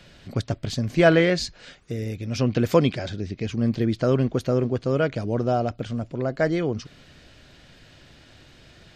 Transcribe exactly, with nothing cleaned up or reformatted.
encuestas presenciales, eh, que no son telefónicas, es decir, que es un entrevistador, encuestador, encuestadora que aborda a las personas por la calle o en su...